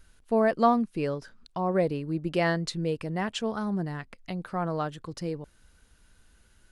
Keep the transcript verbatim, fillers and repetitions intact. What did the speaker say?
For at Longfield, already we began to make a natural almanac and chronological table.